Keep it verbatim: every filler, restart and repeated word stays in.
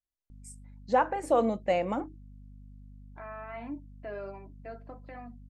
Já pensou no tema? Ah, então, eu tô